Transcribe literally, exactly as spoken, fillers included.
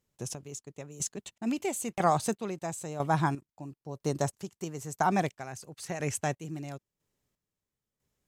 tässä viisikymmentä ja viisikymmentä. No miten sitten ero? Se tuli tässä jo vähän, kun puhuttiin tästä fiktiivisestä amerikkalaisupseerista, että ihminen joutuu